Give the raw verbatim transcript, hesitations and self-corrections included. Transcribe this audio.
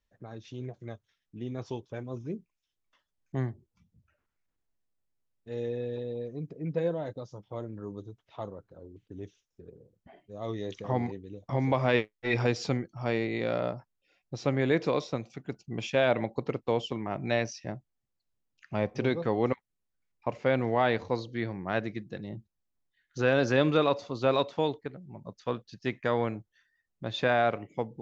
احنا عايشين، احنا لينا صوت، فاهم قصدي؟ امم اه انت انت ايه رايك اصلا في حوار ان الروبوتات تتحرك او تلف، آه، او يا او هم يعمل هم هي هيسم هي هيسيميوليتوا اصلا فكره المشاعر من كتر التواصل مع الناس يعني. هيبتدوا بالظبط. يكونوا حرفيا وعي خاص بيهم عادي جدا يعني. زي زيهم زي الاطفال زي الاطفال كده، لما الاطفال بتبتدي تكون مشاعر الحب